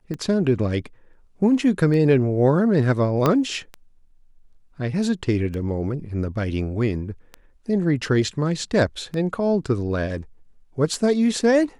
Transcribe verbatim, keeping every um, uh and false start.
It sounded like, "Won't you come in and warm and have a lunch?" I hesitated a moment in the biting wind, then retraced my steps and called to the lad, "What's that you said?"